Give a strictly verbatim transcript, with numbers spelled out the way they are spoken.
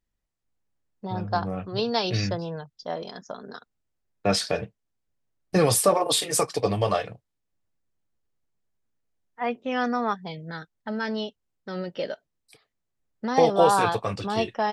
ななんか、るほど、なるほど。みんな一うん。緒になっちゃうやん、そんな。確かに。えでも、スタバの新作とか飲まないの？最近は飲まへんな。たまに飲むけど。前高校生とは、かの時。毎回、